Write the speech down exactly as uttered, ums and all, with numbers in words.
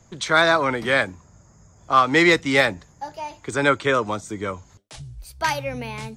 Try that one again. Uh, maybe at the end. Okay. Because I know Caleb wants to go. Spider-Man.